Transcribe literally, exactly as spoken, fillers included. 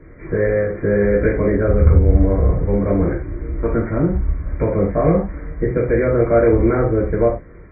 Se, se preconizează că vom, vom rămâne. Tot în sală? Tot în sală. Este o perioadă în care urmează ceva